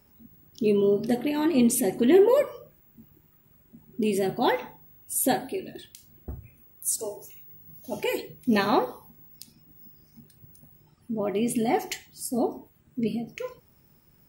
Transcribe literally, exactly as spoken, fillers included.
You move the crayon in circular mode. These are called circular strokes. Okay. Now, body is left. So, we have to